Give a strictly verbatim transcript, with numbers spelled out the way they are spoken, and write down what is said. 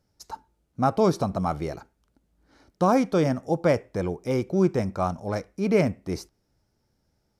Mä toistan tämän vielä. Taitojen opettelu ei kuitenkaan ole identtistä